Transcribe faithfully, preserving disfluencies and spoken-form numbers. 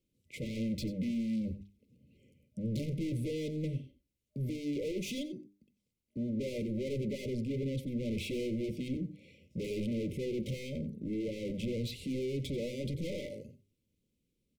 trying to be deeper than the ocean. But whatever God has given us, we want to share it with you. There is no protocol. We are just here to all to call.